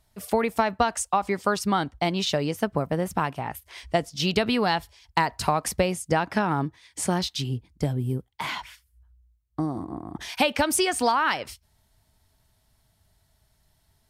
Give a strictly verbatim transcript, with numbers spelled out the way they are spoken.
forty-five bucks off your first month, and you show your support for this podcast. That's G W F at Talkspace.com slash G W F. Oh. Hey, come see us live.